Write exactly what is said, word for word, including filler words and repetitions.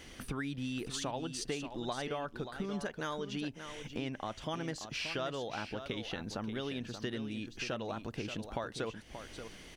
three D solid-state LiDAR cocoon technology in autonomous shuttle applications. I'm really interested in the shuttle applications part. So